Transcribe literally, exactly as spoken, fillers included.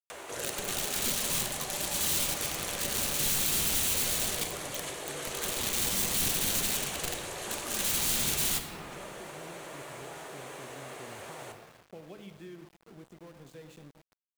Well, what do you do with the organization